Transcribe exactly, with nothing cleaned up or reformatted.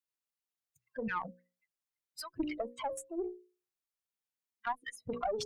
Genau. So könnt ihr das testen. Was ist für euch